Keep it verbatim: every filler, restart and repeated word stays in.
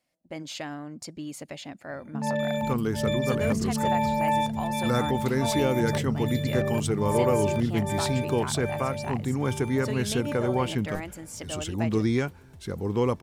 been shown to be sufficient for muscle growth. Le saluda so those types of exercises also La Conferencia de Acción Política Conservadora dos mil veinticinco, C E P A C, continúa este viernes cerca de Washington. En su segundo día se abordó la